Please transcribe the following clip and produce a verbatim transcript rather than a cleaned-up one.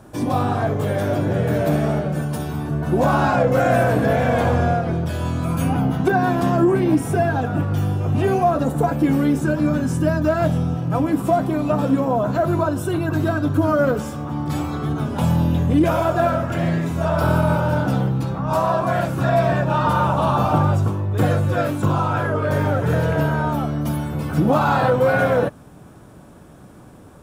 That's why we're here. Why we're here. The reason. You are the fucking reason. You understand that? And we fucking love you all. Everybody sing it again, the chorus. You're the reason. Always in our hearts. This is why we're here. Why we're here.